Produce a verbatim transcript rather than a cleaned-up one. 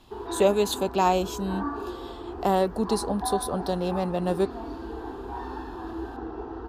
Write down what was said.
Service vergleichen, äh, gutes Umzugsunternehmen, wenn er wirklich